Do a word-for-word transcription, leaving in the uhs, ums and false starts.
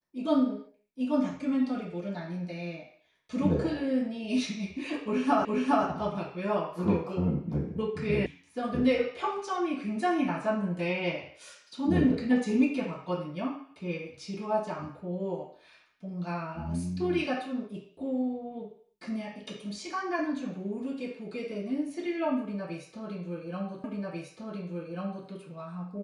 이건 이건 다큐멘터리물은 아닌데 네. 브로큰이 올라 올라왔더라고요. 무료고. 브로큰. 네. 브로큰. 네. 그래서 근데 평점이 굉장히 낮았는데 저는 네네. 그냥 재밌게 봤거든요. 이렇게 지루하지 않고 뭔가 음. 스토리가 좀 있고 그냥 이렇게 좀 시간 가는 줄 모르게 보게 되는 스릴러물이나 미스터리물 이런 것들이나 미스터리물 이런 것도 좋아하고